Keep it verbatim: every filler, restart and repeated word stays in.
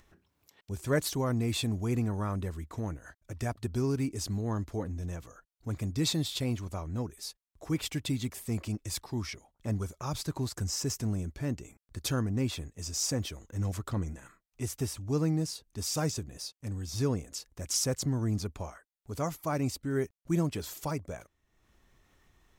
With threats to our nation waiting around every corner, adaptability is more important than ever. When conditions change without notice, quick strategic thinking is crucial. And with obstacles consistently impending, determination is essential in overcoming them. It's this willingness, decisiveness, and resilience that sets Marines apart. With our fighting spirit, we don't just fight battles.